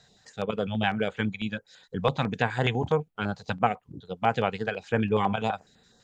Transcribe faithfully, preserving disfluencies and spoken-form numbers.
فبدأ إن هم يعملوا أفلام جديدة. البطل بتاع هاري بوتر أنا تتبّعته، تتبّعت بعد كده الأفلام اللي هو عملها